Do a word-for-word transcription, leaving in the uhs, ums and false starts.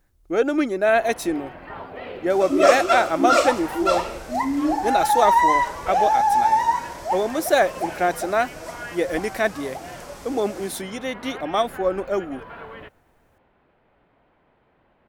Wenum nyinaa akyi no, yɛwɔ beae a amanpanimfoɔ ne n'asoafoɔ abɔ atenae. Ɛwɔ mu sɛ nkrantena yɛ anikadeɛ, mmom nsuyiri di ɔmanfoɔ no awu.